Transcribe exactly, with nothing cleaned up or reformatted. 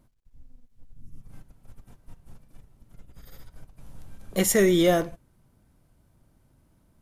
Ese día